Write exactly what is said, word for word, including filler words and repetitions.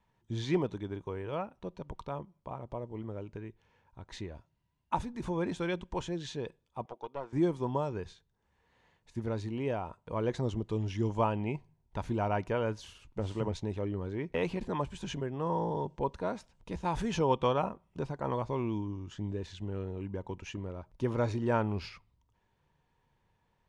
ζει με τον κεντρικό ήρωα, τότε αποκτά πάρα, πάρα πολύ μεγαλύτερη αξία. Αυτή τη φοβερή ιστορία του πώς έζησε από κοντά δύο εβδομάδες στη Βραζιλία ο Αλέξανδρος με τον Γιωβάνι, τα φιλαράκια, δηλαδή να σας βλέπουμε συνέχεια όλοι μαζί, έχει έρθει να μας πει στο σημερινό podcast και θα αφήσω εγώ τώρα, δεν θα κάνω καθόλου συνδέσεις με Ολυμπιακό του σήμερα και Βραζιλιάνους.